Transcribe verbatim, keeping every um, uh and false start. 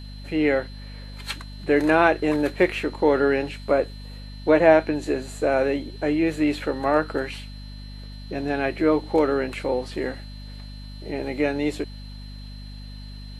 here. They're not in the picture quarter inch, but what happens is uh, they, I use these for markers, and then I drill quarter inch holes here. And again, these are